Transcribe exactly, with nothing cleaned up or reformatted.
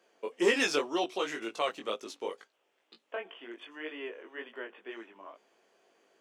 Well, it is a real pleasure to talk to you about this book. Thank you. It's really, really great to be with you, Mark.